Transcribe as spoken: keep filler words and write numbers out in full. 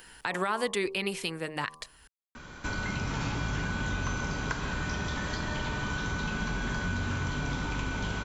I'd rather do anything than that.